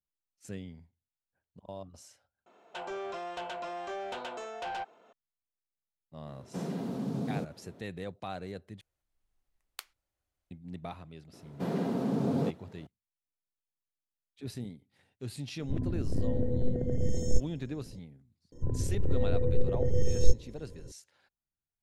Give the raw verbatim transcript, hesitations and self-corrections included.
Sim. Nossa. Nossa. Cara, pra você ter ideia, eu parei até de de barra mesmo, assim. Cortei, cortei. Tipo assim, eu sentia muita lesão no, no punho, entendeu? Assim, sempre que eu malhava peitoral, eu já senti várias vezes.